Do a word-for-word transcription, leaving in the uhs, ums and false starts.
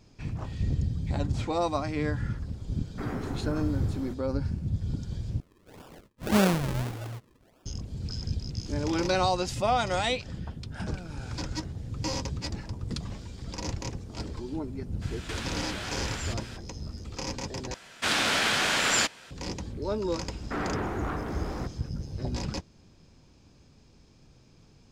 Had the twelve out here. For sending them to me, brother. And it would have been all this fun, right? We want to get the fish up. And then one look.